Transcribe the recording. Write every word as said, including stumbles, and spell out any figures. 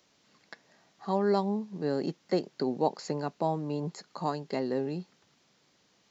how long will it take to walk Singapore Mint Coin Gallery